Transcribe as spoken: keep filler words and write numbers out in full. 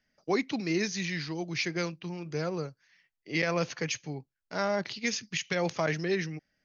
oito meses de jogo, chega no turno dela, e ela fica tipo, ah, o que que esse spell faz mesmo?